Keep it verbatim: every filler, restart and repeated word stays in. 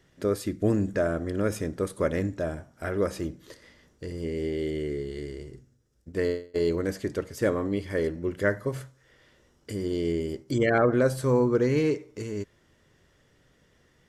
y punta, mil novecientos cuarenta, algo así, eh, de un escritor que se llama Mikhail Bulgakov, eh, y habla sobre, eh,